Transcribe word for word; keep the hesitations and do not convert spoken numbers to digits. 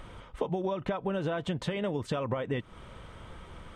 Football World Cup winners Argentina will celebrate their